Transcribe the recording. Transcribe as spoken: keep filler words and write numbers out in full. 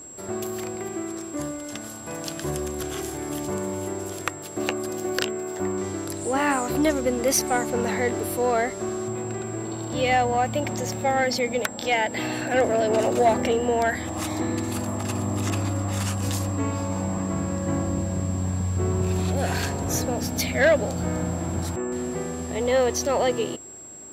Wow, I've never been this far from the herd before. Yeah, well, I think it's as far as you're gonna get. I don't really want to walk anymore. Ugh, it smells terrible. I know, it's not like it